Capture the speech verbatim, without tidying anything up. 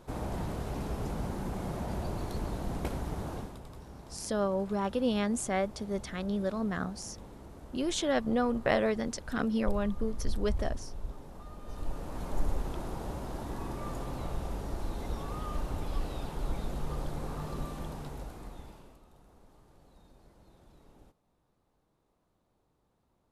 So Raggedy Ann said to the tiny little mouse, "You should have known better than to come here when Boots is with us."